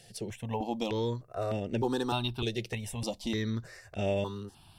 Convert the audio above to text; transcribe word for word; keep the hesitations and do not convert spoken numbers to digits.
co už tu dlouho bylo, nebo minimálně ty lidi, kteří jsou zatím, um,